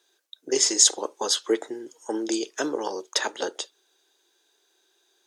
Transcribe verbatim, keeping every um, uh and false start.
This is what was written on the emerald tablet.